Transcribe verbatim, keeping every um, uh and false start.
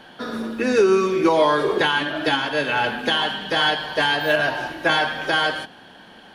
New York, da da da da da da da da da.